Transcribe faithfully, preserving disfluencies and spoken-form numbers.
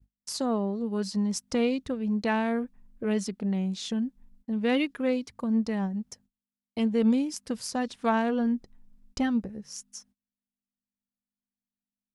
Saul was in a state of entire resignation and very great content in the midst of such violent tempests.